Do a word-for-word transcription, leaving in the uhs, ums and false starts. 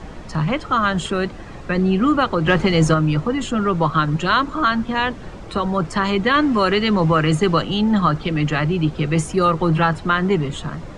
متحد خواهند شد و نیرو و قدرت نظامی خودشون رو با هم جمع خواهند کرد تا متحداً وارد مبارزه با این حاکم جدیدی که بسیار قدرتمنده بشن.